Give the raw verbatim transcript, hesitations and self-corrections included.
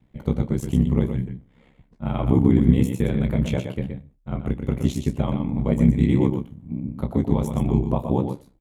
кто такой Skinny профиль. Вы были вместе на Камчатке, практически там в один период. Какой-то у вас там был поход,